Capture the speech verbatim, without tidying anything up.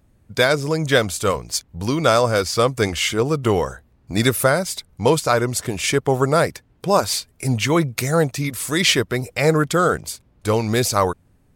Dazzling gemstones. Blue Nile has something she'll adore. Need it fast? Most items can ship overnight. Plus, enjoy guaranteed free shipping and returns. Don't miss our